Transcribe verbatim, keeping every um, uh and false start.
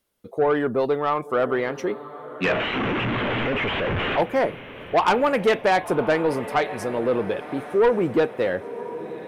core you're building around for every entry? Yes. Interesting. Okay. Well, I want to get back to the Bengals and Titans in a little bit. Before we get there,